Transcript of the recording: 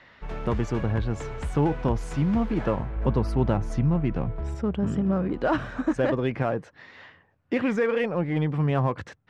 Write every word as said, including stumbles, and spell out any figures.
Da bist du, da hast du es. So, da sind wir wieder. Oder so, da sind wir wieder. So, da hm. sind wir wieder. Severin. Ich bin Severin und gegenüber von mir hockt